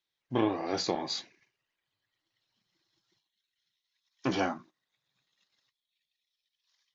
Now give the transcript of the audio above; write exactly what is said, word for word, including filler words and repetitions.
Brr, Restaurants. Ja.